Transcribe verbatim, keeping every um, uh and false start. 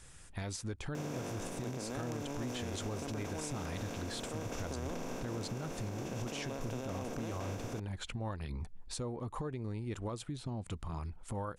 As the turning of the thin scarlet breeches was laid aside, at least for the present, there was nothing which should put it off beyond the next morning. So accordingly it was resolved upon, for